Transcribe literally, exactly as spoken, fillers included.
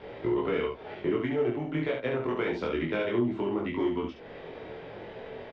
europeo, e l'opinione pubblica era propensa ad evitare ogni forma di coinvolgimento.